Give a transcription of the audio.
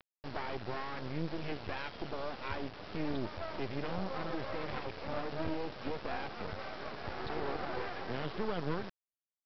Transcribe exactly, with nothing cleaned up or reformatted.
by Bron using his basketball I Q. If you don't understand how smart he is, just ask him. There's to Edwards.